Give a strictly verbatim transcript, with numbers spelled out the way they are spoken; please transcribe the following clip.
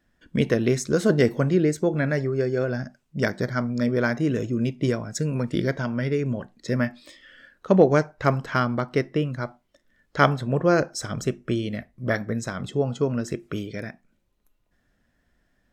มีแต่ลิสต์แล้วส่วนใหญ่คนที่ลิสต์พวกนั้นอายุเยอะๆแล้วอยากจะทำในเวลาที่เหลืออยู่นิดเดียวซึ่งบางทีก็ทำไม่ได้หมดใช่ไหมเขาบอกว่าทำ time bucketing ครับทำสมมุติว่าสามสิบปีเนี่ยแบ่งเป็นสามช่วงช่วงละสิบปีก็ได้